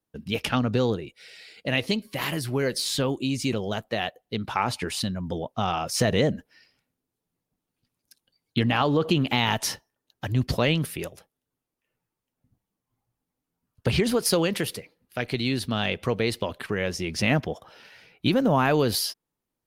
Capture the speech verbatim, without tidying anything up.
the accountability. And I think that is where it's so easy to let that imposter syndrome uh, set in. You're now looking at a new playing field. But here's what's so interesting. If I could use my pro baseball career as the example, even though I was